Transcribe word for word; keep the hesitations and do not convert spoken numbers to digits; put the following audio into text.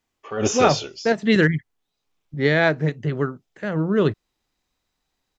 predecessors. Well, that's neither. Yeah, they, they were they were really